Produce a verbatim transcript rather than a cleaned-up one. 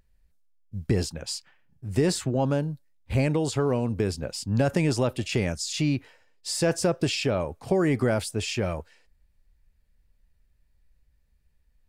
business. This woman handles her own business. Nothing is left to chance. She sets up the show, choreographs the show,